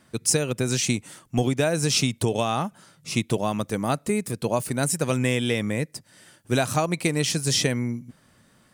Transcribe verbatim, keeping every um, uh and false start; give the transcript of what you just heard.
יוצרת איזושהי, מורידה איזושהי תורה, שהיא תורה מתמטית ותורה פיננסית, אבל נעלמת, ולאחר מכן יש איזה שהם